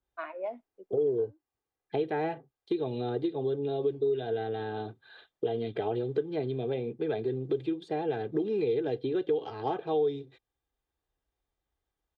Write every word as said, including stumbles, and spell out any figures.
Phải á. Ồ, hay ta. Chứ còn ờ, chứ còn bên ờ, bên tôi là là là là nhà trọ thì không tính nha, nhưng mà mấy bạn mấy bạn bên bên ký túc xá là đúng nghĩa là chỉ có chỗ ở thôi.